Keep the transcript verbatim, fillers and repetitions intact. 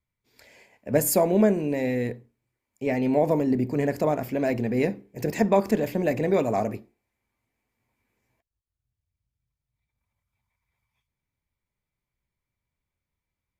بس عموما آه، يعني معظم اللي بيكون هناك طبعا افلام اجنبيه. انت بتحب اكتر الافلام الاجنبي ولا العربي؟